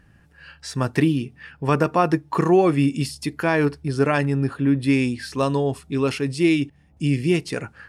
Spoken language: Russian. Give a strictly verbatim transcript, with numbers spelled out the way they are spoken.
Смотри, водопады крови истекают из раненых людей, слонов и лошадей, и ветер